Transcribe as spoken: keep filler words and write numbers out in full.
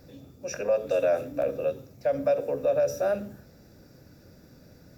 مشکلات دارن، برادرات کم برخوردار هستن،